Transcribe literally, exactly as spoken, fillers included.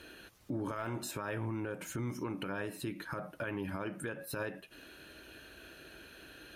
Uran zweihundertfünfunddreißig hat eine Halbwertszeit